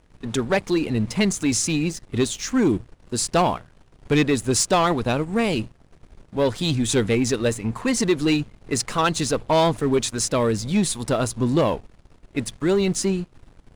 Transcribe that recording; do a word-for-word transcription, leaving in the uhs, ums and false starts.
directly and intensely sees, it is true, the star, but it is the star without a ray, while he who surveys it less inquisitively is conscious of all for which the star is useful to us below, its brilliancy,